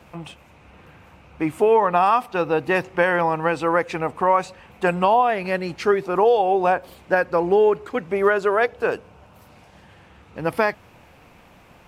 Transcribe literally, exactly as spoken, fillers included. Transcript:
before and after the death, burial and resurrection of Christ, denying any truth at all that, that the Lord could be resurrected. And the fact